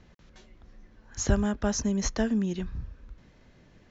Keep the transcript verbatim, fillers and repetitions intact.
самые опасные места в мире